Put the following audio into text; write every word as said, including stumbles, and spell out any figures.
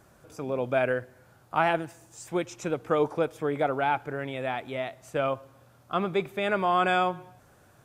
It's a little better. I haven't switched to the Pro Clips where you got to wrap it or any of that yet. So I'm a big fan of mono.